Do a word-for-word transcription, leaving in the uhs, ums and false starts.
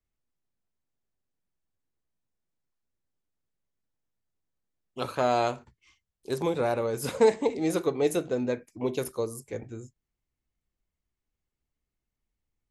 Ajá, es muy raro eso. Y me hizo, me hizo entender muchas cosas que antes.